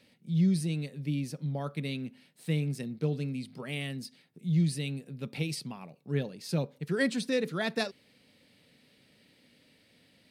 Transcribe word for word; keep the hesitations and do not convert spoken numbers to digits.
using these marketing things and building these brands using the PACE model, really. So if you're interested, if you're at that